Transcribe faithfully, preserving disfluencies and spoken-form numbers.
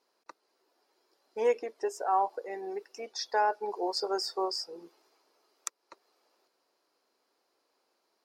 Hier gibt es auch in Mitgliedstaaten große Ressourcen.